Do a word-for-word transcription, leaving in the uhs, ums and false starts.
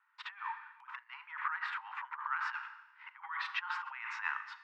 Stu, with the Name Your Price tool from Progressive. It works just the way it sounds.